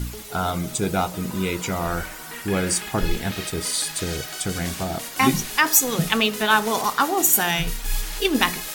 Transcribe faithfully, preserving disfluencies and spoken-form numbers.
um, to adopt an E H R was part of the impetus to, to ramp up. Absolutely. I mean, but I will I will say, even back